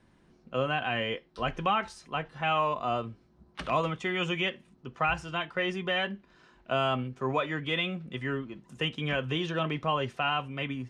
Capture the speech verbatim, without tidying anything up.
Other than that, I like the box. Like how uh, all the materials you get, the price is not crazy bad um, for what you're getting. If you're thinking uh, these are going to be probably five, maybe